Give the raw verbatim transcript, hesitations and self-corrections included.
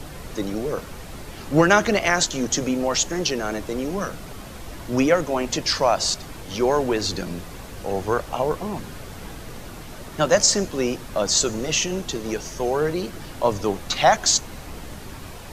than you were. We're not going to ask you to be more stringent on it than you were. We are going to trust your wisdom over our own. Now, that's simply a submission to the authority of the text